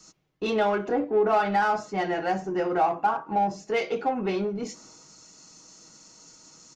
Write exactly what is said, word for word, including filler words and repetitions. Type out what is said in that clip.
Inoltre curò in Austria e nel resto d'Europa mostre e convegni di